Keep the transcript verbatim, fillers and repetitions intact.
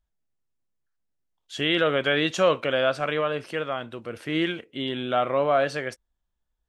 Sí, lo que te he dicho, que le das arriba a la izquierda en tu perfil y la arroba ese que está